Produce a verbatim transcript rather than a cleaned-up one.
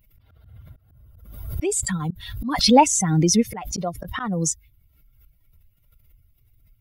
This time, much less sound is reflected off the panels.